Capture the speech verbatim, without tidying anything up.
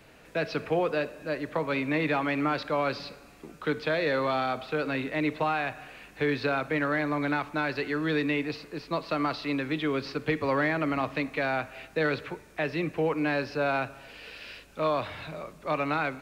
That support that, that you probably need, I mean, most guys could tell you, uh, certainly any player who's uh, been around long enough knows that you really need, it's, it's not so much the individual, it's the people around them, and I think uh, they're as, as important as, uh, oh, I don't know,